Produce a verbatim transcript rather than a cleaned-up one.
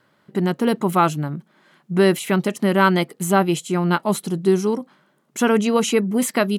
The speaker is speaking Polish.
na tyle poważnym, by w świąteczny ranek zawieźć ją na ostry dyżur, przerodziło się błyskawicznie